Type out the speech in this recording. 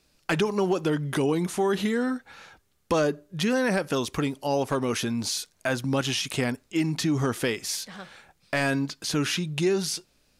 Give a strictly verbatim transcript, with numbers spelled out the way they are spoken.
I don't know what they're going for here, but Juliana Hatfield is putting all of her emotions as much as she can into her face. Uh-huh. And so she gives